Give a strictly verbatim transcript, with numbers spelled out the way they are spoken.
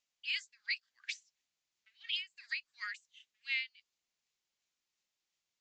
is the recourse? What is the recourse when